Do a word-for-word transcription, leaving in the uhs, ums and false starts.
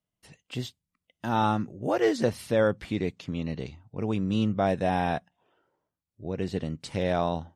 just um, what is a therapeutic community? What do we mean by that? What does it entail?